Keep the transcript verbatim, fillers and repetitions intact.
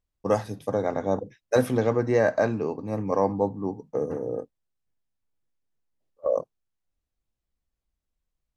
ورحت تتفرج على غابة. عارف الغابة دي أقل أغنية لمروان بابلو. آه. آه.